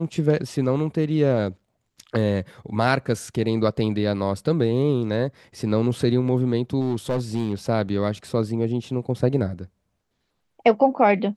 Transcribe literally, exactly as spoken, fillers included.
não tiver, senão não teria é, marcas querendo atender a nós também, né? Senão não seria um movimento sozinho, sabe? Eu acho que sozinho a gente não consegue nada. Eu concordo.